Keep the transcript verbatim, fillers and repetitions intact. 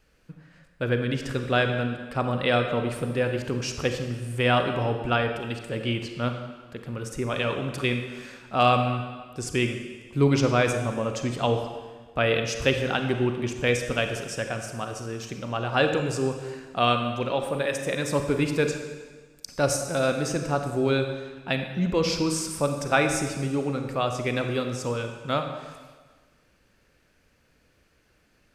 Weil wenn wir nicht drin bleiben, dann kann man eher, glaube ich, von der Richtung sprechen, wer überhaupt bleibt und nicht wer geht. Ne? Da kann man das Thema eher umdrehen. Ähm, deswegen, logischerweise haben wir natürlich auch bei entsprechenden Angeboten gesprächsbereit. Das ist ja ganz normal, das ist eine stinknormale Haltung so. Ähm, wurde auch von der S T N jetzt noch berichtet, dass äh, Missentat wohl einen Überschuss von dreißig Millionen quasi generieren soll. Ne?